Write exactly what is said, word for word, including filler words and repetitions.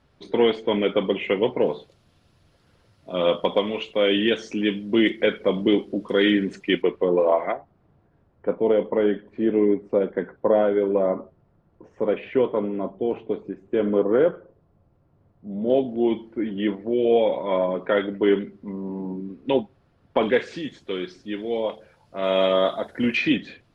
Устройством это большой вопрос. Потому что если бы это был украинский БПЛА, которые проектируются, как правило, с расчетом на то, что системы РЭП могут его как бы ну, погасить, то есть его отключить.